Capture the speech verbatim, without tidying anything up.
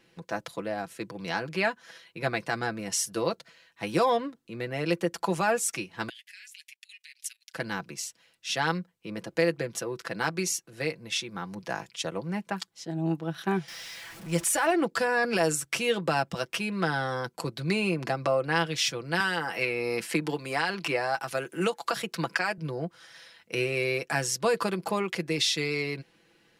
עמותת חולי הפיברומיאלגיה, היא גם הייתה מהמייסדות. היום היא מנהלת את קובלסקי, המרכז לטיפול באמצעות קנאביס. שם היא מטפלת באמצעות קנאביס ונשימה מודעת. שלום נטע. שלום וברכה. יצא לנו כאן להזכיר בפרקים הקודמים, גם בעונה הראשונה, פיברומיאלגיה, אבל לא כל כך התמקדנו, אז בואי קודם כל כדי ש...